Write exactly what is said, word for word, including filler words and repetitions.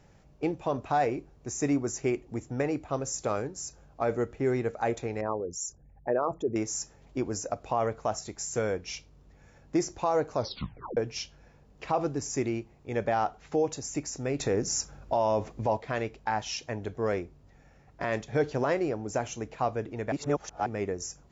In Pompeii, the city was hit with many pumice stones over a period of eighteen hours, and after this, it was a pyroclastic surge. This pyroclastic surge covered the city in about four to six metres of volcanic ash and debris, and Herculaneum was actually covered in about metres.